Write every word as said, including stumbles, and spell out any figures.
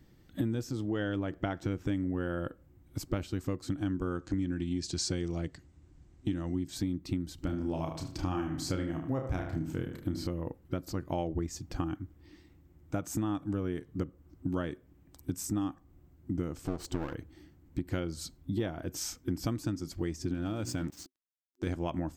And this is where, like, back to the thing where especially folks in Ember community used to say, like, you know, we've seen teams spend lots of time setting up Webpack config, and so that's like all wasted time. That's not really the right, it's not the full story, because yeah, it's in some sense it's wasted, in another sense they have a lot more